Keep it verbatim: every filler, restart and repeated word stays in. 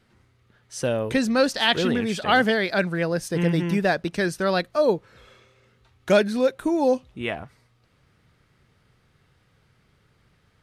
So because most action really movies are very unrealistic, mm-hmm. and they do that because they're like, oh, guns look cool. Yeah.